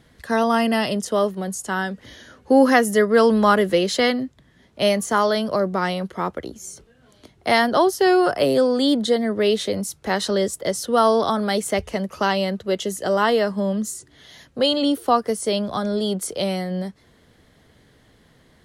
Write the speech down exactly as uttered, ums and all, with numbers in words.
Carolina in twelve months' time who has the real motivation in selling or buying properties. And also a lead generation specialist as well on my second client, which is Elia Homes, mainly focusing on leads in